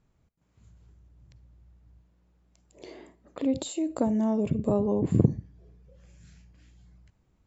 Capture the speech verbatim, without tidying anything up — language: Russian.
включи канал рыболов